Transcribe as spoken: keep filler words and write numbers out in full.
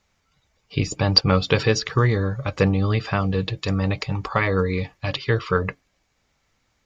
He spent most of his career at the newly founded Dominican Priory at Hereford.